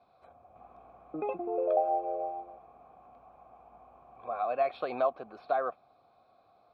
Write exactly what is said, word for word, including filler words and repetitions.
Wow, it actually melted the styrofoam.